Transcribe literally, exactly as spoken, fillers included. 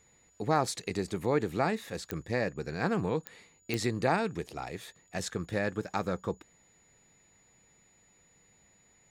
whilst it is devoid of life as compared with an animal, is endowed with life as compared with other corp-